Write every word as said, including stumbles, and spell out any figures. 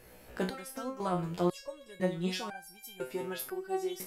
который стал главным толчком для дальнейшего развития ее фермерского хозяйства.